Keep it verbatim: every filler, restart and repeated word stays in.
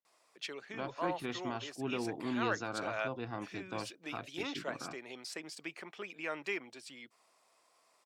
و فکرش مشغول و اون یه ذره اخلاقی هم که داشت پس کشید و رفت.